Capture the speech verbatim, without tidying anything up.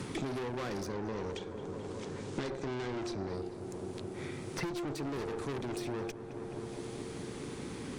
Teach me your ways, O Lord. Make them known to me. Teach me to live according to your truth.